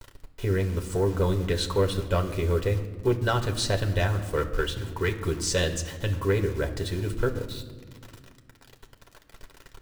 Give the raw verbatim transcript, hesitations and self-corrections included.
Hearing the foregoing discourse of Don Quixote would not have set him down for a person of great good sense and greater rectitude of purpose.